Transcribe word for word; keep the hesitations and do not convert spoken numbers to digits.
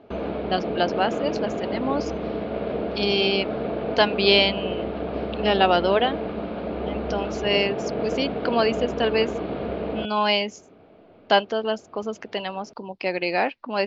las, las bases las tenemos. Eh, también la lavadora. Entonces, pues sí, como dices, tal vez no es tantas las cosas que tenemos como que agregar, como